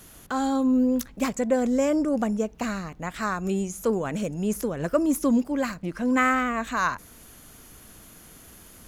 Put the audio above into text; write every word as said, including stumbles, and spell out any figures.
อยากจะเดินเล่นดูบรรยากาศนะคะมีสวนเห็นมีสวนแล้วก็มีซุ้มกุหลาบอยู่ข้างหน้าค่ะ